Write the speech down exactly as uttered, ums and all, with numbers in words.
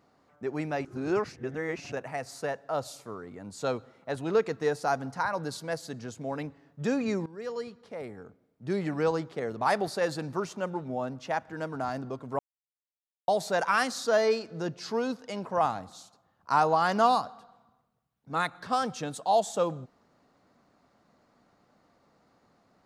that we may that has set us free. And so, as we look at this, I've entitled this message this morning, Do You Really Care? Do you really care? The Bible says in verse number one, chapter number nine, the book of Romans, Paul said, I say the truth in Christ, I lie not. My conscience also